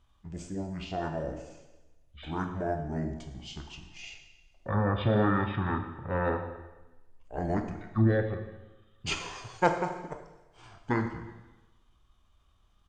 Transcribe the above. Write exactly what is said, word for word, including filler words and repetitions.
Before we sign off, Greg Monroe to the Sixers. Uh, I saw that yesterday. Uh, I liked it. You're welcome. Thank you.